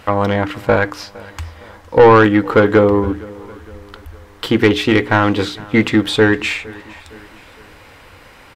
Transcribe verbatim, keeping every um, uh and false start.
all in After Effects. Or you could go keep H D dot com, just YouTube search